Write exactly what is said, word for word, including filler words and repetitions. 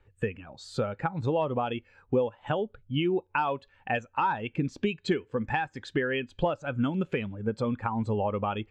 anything else. Uh, Collinsville Auto Body will help you out, as I can speak to from past experience. Plus, I've known the family that's owned Collinsville Auto Body